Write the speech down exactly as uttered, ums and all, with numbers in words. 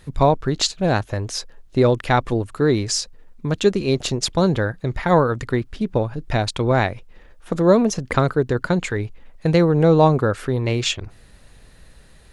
Paul preached at Athens, the old capital of Greece. Much of the ancient splendor and power of the Greek people had passed away, for the Romans had conquered their country, and they were no longer a free nation.